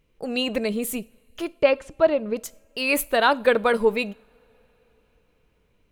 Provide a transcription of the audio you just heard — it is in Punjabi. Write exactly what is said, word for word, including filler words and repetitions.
ਉਮੀਦ ਨਹੀਂ ਸੀ ਕੀ ਟੈਕਸ ਭਰਨ ਵਿੱਚ ਇਸ ਤਰ੍ਹਾਂ ਗੜਬੜ ਹੋਵੇਗੀ।